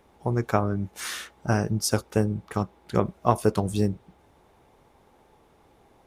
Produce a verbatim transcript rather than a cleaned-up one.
on a quand même euh, une certaine, quand, comme, en fait, on vient